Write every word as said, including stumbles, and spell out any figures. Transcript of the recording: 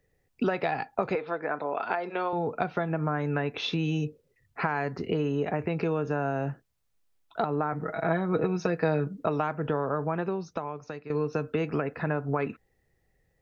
Like, uh, okay, for example, I know a friend of mine, like she had a, I think it was a a lab, uh, it was like a, a Labrador or one of those dogs. Like it was a big, like kind of white